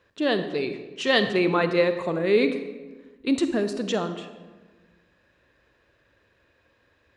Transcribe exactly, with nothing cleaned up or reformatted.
Gently, gently, my dear colleague, interposed the judge.